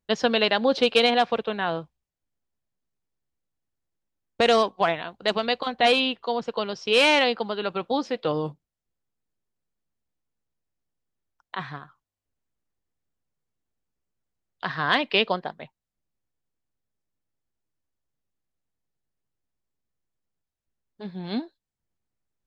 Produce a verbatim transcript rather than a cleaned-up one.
Eso me alegra mucho. ¿Y quién es el afortunado? Pero bueno, después me contáis cómo se conocieron y cómo te lo propuse y todo. Ajá, ajá, ¿y qué? Contame. Ujú.